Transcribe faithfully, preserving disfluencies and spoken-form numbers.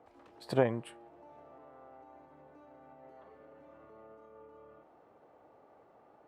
Strange.